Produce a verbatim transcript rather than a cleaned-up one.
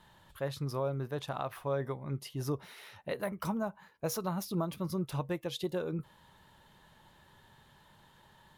sprechen soll, mit welcher Abfolge und hier so. Äh, dann komm da, weißt du, dann hast du manchmal so ein Topic, da steht da irgendwie